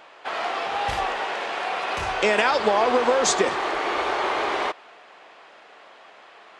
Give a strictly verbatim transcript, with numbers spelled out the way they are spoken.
And Outlaw reversed it.